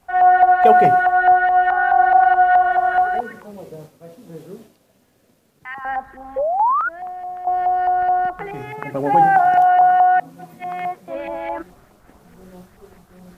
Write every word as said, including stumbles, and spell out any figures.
Que é o quê? Okay, alguma coisa?